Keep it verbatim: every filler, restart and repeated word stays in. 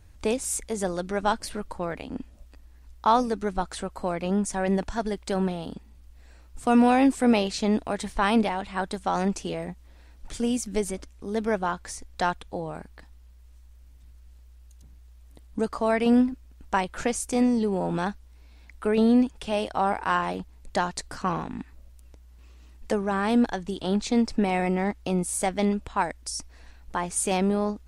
This is a LibriVox recording. All LibriVox recordings are in the public domain. For more information or to find out how to volunteer, please visit LibriVox dot org. Recording by Kristen Luoma, green k r i dot com. The Rime of the Ancient Mariner in Seven Parts by Samuel